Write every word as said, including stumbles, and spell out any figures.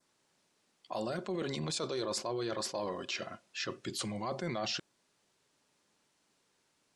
Але повернімося до Ярослава Ярославовича, щоб підсумувати наші